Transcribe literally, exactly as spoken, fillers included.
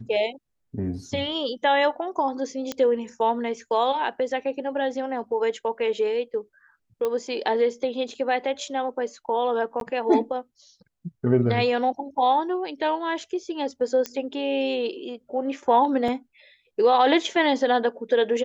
quer. Isso. Sim, então eu concordo sim de ter o uniforme na escola, apesar que aqui no Brasil, né, o povo é de qualquer jeito. Pra você, às vezes tem gente que vai até de chinelo pra escola, vai com qualquer roupa, É né? verdade. E eu não concordo, então acho que sim, as pessoas têm que ir com uniforme, né? Igual, olha a diferença, né, da cultura do